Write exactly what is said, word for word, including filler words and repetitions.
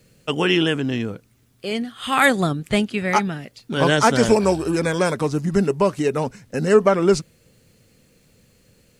Where do you live in New York? In Harlem. Thank you very I, much. Well, I, I just want to know in Atlanta, because if you've been to Buckhead, don't, and everybody listen.